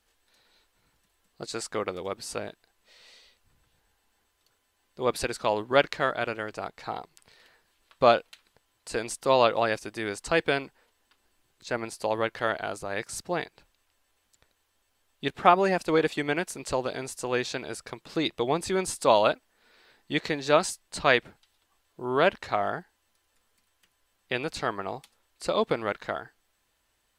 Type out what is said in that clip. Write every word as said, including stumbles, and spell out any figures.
Let's just go to the website. The website is called red car editor dot com. But to install it, all you have to do is type in gem install Redcar as I explained. You'd probably have to wait a few minutes until the installation is complete, but once you install it, you can just type Redcar in the terminal to open Redcar.